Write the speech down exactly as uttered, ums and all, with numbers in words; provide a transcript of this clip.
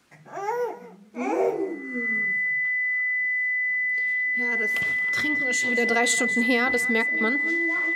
Ja, das Trinken ist schon wieder drei Stunden her, das merkt man.